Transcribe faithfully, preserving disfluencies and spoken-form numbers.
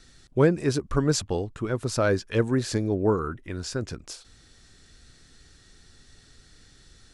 When is it permissible to emphasize every single word in a sentence?